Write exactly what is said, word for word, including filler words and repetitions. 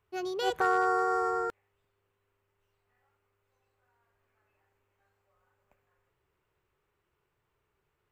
何猫。